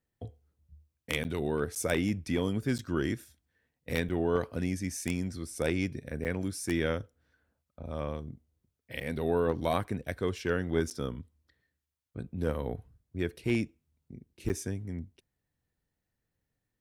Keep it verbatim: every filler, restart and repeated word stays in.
and or Saeed dealing with his grief, and or uneasy scenes with Saeed and Ana Lucia, um, and or Locke and Echo sharing wisdom. But no, we have Kate kissing and